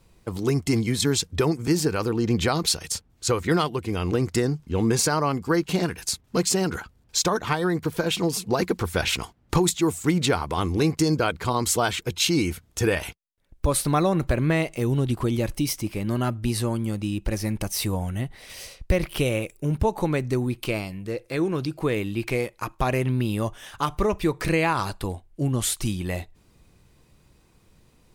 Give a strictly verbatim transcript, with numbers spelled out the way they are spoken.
Of LinkedIn users don't visit other leading job sites. So if you're not looking on LinkedIn, you'll miss out on great candidates like Sandra. Start hiring professionals like a professional. Post your free job on linkedin dot com slash achieve today. Post Malone per me è uno di quegli artisti che non ha bisogno di presentazione, perché un po' come The Weeknd è uno di quelli che, a parer mio, ha proprio creato uno stile.